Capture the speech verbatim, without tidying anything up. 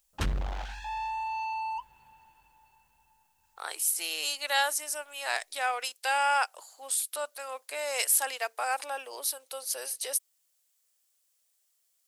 Ay, sí, gracias, amiga. Ya ahorita justo tengo que salir a apagar la luz, entonces ya